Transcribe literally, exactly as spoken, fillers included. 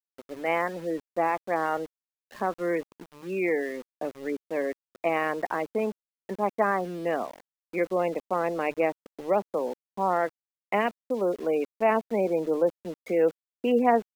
a man whose background covers years of research, and I think, in fact, I know you're going to find my guest, Russell Park, absolutely fascinating to listen to. He has